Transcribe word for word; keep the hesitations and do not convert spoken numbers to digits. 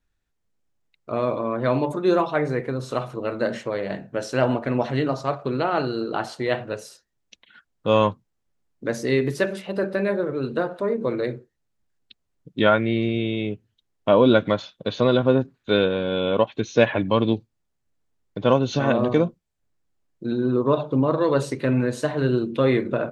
اه اه، هي المفروض يراعوا حاجه زي كده الصراحه في الغردقه شويه يعني، بس لا هم كانوا موحدين الاسعار كلها على على السياح بس. اه بس ايه، بتسافر في حته تانيه غير الدهب طيب ولا ايه؟ يعني هقول لك مثلا السنه اللي فاتت آه، رحت الساحل برضو. انت رحت الساحل قبل اه، كده؟ رحت مره بس كان الساحل الطيب بقى.